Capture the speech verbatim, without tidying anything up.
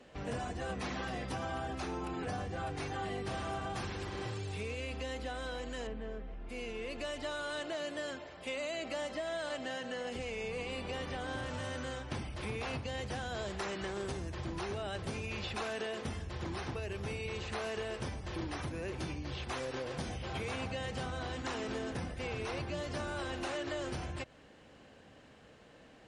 राजा विनायका राजा विनायका हे गजानन हे गजानन हे गजानन हे गजानन हे गजानन तू आधीश्वर तू परमेश्वर तूच ईश्वर हे गजानन हे गजानन